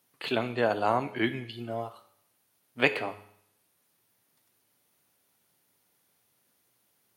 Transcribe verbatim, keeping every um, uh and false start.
klang der Alarm irgendwie nach Wecker.